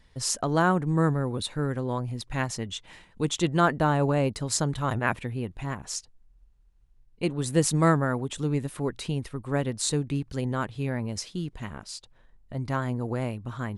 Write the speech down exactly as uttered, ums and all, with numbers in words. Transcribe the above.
A loud murmur was heard along his passage, which did not die away till some time after he had passed. It was this murmur which Louis the Fourteenth regretted so deeply not hearing as he passed, and dying away behind